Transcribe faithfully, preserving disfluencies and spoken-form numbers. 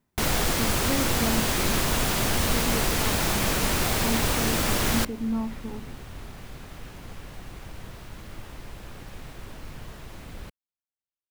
Norfolk.